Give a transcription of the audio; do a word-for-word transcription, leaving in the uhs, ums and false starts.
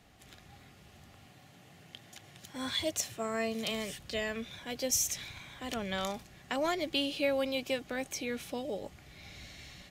Uh, it's fine, Aunt Jem. I just, I don't know. I want to be here when you give birth to your foal.